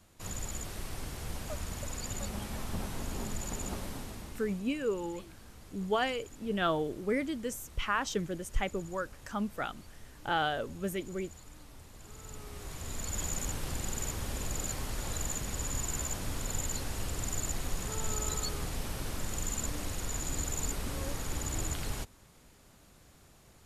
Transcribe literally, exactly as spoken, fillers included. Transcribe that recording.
For you, what, you know, where did this passion for this type of work come from? Uh, was it, were you...